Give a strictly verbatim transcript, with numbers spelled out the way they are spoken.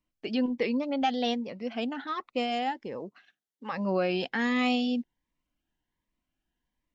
Tự dưng tự dưng nhắc đến Đan Len thì tôi thấy nó hot ghê á, kiểu mọi người ai